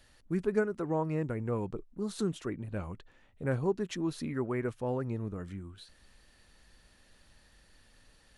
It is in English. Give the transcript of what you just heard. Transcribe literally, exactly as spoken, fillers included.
We've begun at the wrong end, I know, but we'll soon straighten it out, and I hope that you will see your way to falling in with our views.